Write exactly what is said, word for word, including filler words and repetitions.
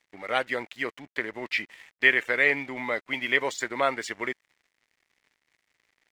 Radio Anch'io, tutte le voci del referendum, quindi le vostre domande se volete